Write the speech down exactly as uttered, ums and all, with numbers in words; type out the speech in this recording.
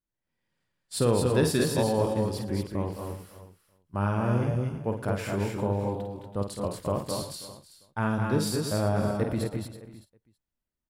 So, so this, this is all in the spirit of my podcast show called Dots of Thoughts, and this uh, episode